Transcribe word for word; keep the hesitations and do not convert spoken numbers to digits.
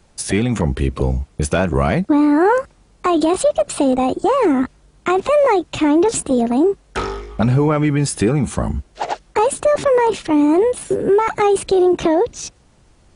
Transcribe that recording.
Stealing from people, is that right? Well, I guess you could say that, yeah. I've been, like, kind of stealing. And who have you been stealing from? I steal from my friends, my ice skating coach.